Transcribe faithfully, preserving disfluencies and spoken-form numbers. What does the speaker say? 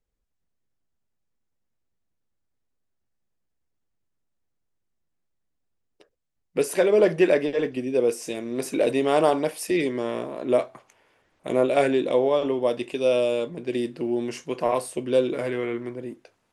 بس خلي بالك دي الاجيال الجديده بس، يعني الناس القديمه انا عن نفسي ما لا. انا الاهلي الاول وبعد كده مدريد، ومش بتعصب لا للاهلي ولا المدريد.